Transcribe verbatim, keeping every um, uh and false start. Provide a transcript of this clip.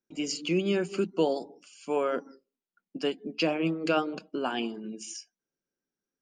It is junior football for the Gerringong Lions.